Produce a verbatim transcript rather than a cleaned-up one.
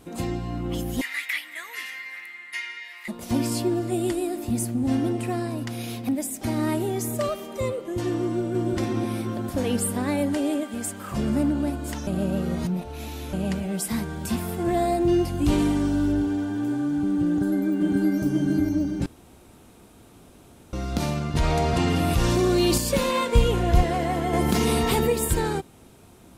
I feel like I know you. The place you live is warm and dry, and the sky is soft and blue. The place I live is cool and wet, and there's a different view.